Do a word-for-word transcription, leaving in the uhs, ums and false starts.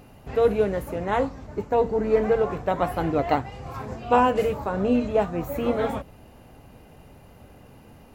territorio nacional está ocurriendo lo que está pasando acá. Padres, familias, vecinos